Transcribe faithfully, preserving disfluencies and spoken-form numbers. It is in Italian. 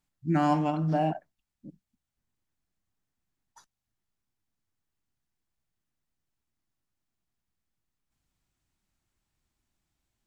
No, vabbè.